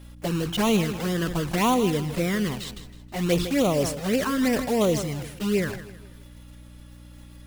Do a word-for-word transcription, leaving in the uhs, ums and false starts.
Then the giant ran up a valley and vanished, and the heroes lay on their oars in fear.